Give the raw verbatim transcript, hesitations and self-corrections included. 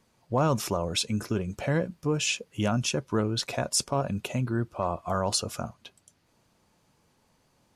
Wildflowers including parrot bush, yanchep rose, cat's paw, and kangaroo paw are also found.